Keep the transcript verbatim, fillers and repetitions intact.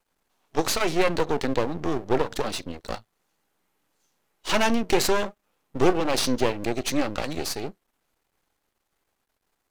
목사가 이해한다고 된다면 뭐, 뭘 걱정하십니까? 하나님께서 뭘 원하시는지 하는 게 중요한 거 아니겠어요?